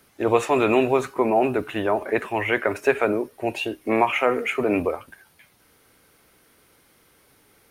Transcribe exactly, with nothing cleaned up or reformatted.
Il reçoit de nombreuses commandes de clients étrangers comme Stefano Conti, Marshall Schulenburg.